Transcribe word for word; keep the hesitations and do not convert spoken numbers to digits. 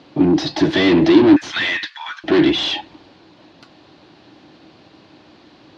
and to Van Diemen, led by the British.